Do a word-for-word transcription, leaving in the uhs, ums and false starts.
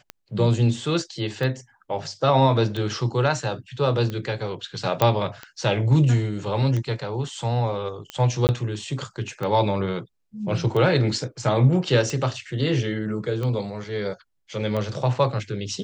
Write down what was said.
dans une sauce qui est faite. Alors, c'est pas vraiment à base de chocolat, c'est à- plutôt à base de cacao, parce que ça a pas vra- ça a le goût du, vraiment du cacao sans, euh, sans, tu vois, tout le sucre que tu peux avoir dans le, dans le chocolat. Et donc, c'est c'est un goût qui est assez particulier. J'ai eu l'occasion d'en manger, euh, j'en ai mangé trois fois quand j'étais au Mexique.